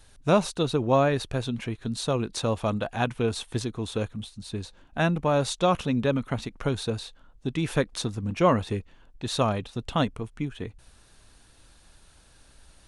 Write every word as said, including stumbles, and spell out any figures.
Thus does a wise peasantry console itself under adverse physical circumstances, and by a startling democratic process the defects of the majority decide the type of beauty.